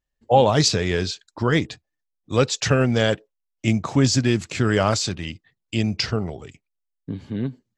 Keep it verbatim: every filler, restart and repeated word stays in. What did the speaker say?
all I say is, great, let's turn that inquisitive curiosity internally. Mm-hmm.